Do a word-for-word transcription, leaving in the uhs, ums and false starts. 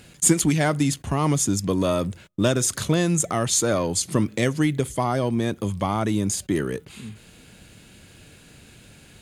Since we have these promises, beloved, let us cleanse ourselves from every defilement of body and spirit,